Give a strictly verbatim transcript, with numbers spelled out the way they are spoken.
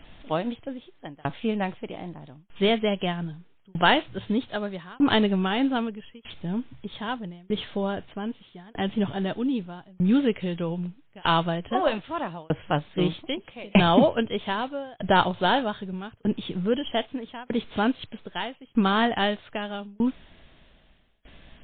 Ich freue mich, dass ich hier sein darf. Vielen Dank für die Einladung. Sehr, sehr gerne. Du weißt es nicht, aber wir haben eine gemeinsame Geschichte. Ich habe nämlich vor zwanzig Jahren, als ich noch an der Uni war, im Musical Dome gearbeitet. Oh, im Vorderhaus fast. Richtig, okay. Genau. Und ich habe da auch Saalwache gemacht. Und ich würde schätzen, ich habe dich zwanzig bis dreißig Mal als Scaramouche